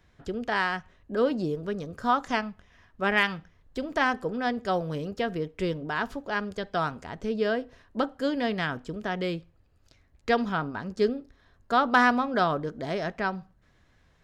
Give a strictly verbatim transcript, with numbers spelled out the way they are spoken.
chúng ta đối diện với những khó khăn và rằng chúng ta cũng nên cầu nguyện cho việc truyền bá phúc âm cho toàn cả thế giới, bất cứ nơi nào chúng ta đi. Trong hòm bản chứng có ba món đồ được để ở trong.